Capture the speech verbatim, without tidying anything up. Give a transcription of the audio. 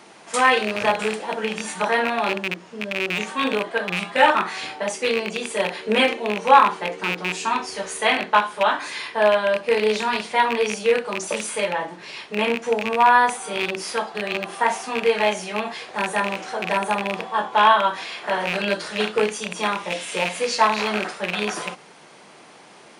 Fois, ils nous applaudissent vraiment du fond du cœur parce qu'ils nous disent, même on voit en fait quand on chante sur scène parfois euh, que les gens ils ferment les yeux comme s'ils s'évadent. Même pour moi c'est une sorte de une façon d'évasion dans un monde, dans un monde à part euh, de notre vie quotidienne en fait. C'est assez chargé notre vie. Sur